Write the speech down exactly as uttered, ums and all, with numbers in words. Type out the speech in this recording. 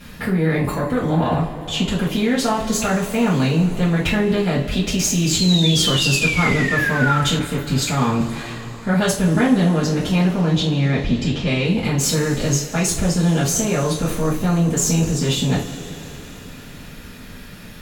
career in corporate law. She took a few years off to start a family, then returned to head P T C's Human Resources Department before launching fifty strong. Her husband Brendan was a mechanical engineer at P T K and served as vice president of sales before filling the same position at